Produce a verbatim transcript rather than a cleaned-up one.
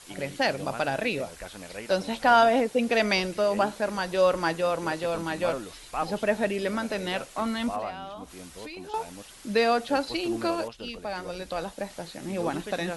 crecer, va para arriba. Entonces cada vez ese incremento va a ser mayor, mayor, mayor, mayor. Entonces es preferible mantener a un empleado fijo de ocho a cinco y pagándole todas las prestaciones y bueno, estar en